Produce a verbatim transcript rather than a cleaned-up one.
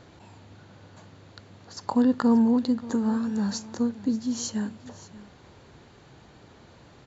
сколько будет два на сто пятьдесят